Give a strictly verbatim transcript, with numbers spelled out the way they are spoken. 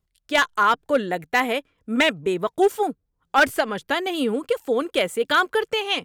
کیا آپ کو لگتا ہے میں بے وقوف ہوں اور سمجھتا نہیں ہوں کہ فون کیسے کام کرتے ہیں؟